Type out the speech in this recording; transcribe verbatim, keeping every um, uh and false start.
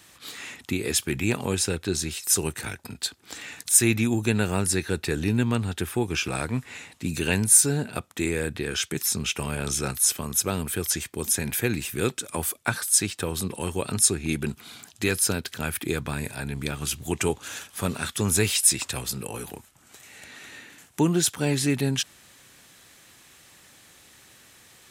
Die S P D äußerte sich zurückhaltend. C D U-Generalsekretär Linnemann hatte vorgeschlagen, die Grenze, ab der der Spitzensteuersatz von zweiundvierzig Prozent fällig wird, auf achtzigtausend Euro anzuheben. Derzeit greift er bei einem Jahresbrutto von achtundsechzigtausend Euro. Bundespräsident